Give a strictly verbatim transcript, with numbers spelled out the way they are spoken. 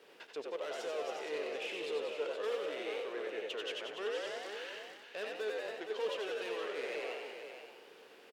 to put ourselves in the shoes of the early Corinthian church members and the, the culture that they were in.